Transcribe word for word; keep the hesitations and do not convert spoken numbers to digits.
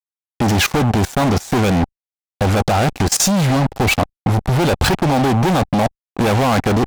et les chouettes dessins de Seven. Elle va paraître le six juin prochain. Vous pouvez la précommander dès maintenant et avoir un cadeau